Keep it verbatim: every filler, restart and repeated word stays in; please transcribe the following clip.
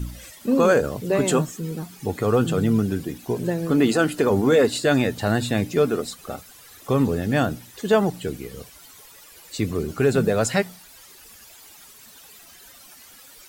음, 거예요. 네, 그렇죠? 맞습니다. 뭐 결혼 전인 분들도 있고. 네. 그런데 이십, 삼십 대가 왜 시장에 자산시장에 뛰어들었을까? 그건 뭐냐면 투자 목적이에요. 집을. 그래서 내가 살